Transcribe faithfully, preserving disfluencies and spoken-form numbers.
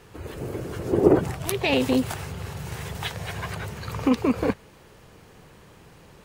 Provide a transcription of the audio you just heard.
Hi, baby.